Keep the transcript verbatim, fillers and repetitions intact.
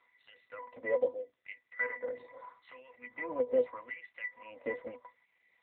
system to be able to get predators. So what we do with this release technique is we